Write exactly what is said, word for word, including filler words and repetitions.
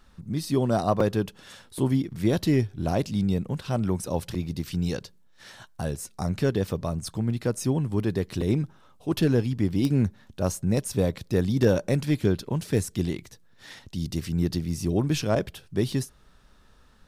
Mission erarbeitet sowie Werte, Leitlinien und Handlungsaufträge definiert. Als Anker der Verbandskommunikation wurde der Claim Hotellerie bewegen, das Netzwerk der Leader, entwickelt und festgelegt. Die definierte Vision beschreibt, welches